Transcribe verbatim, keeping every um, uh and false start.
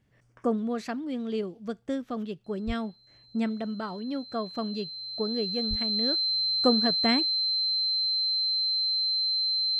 cùng mua sắm nguyên liệu, vật tư phòng dịch của nhau nhằm đảm bảo nhu cầu phòng dịch của người dân hai nước, cùng hợp tác.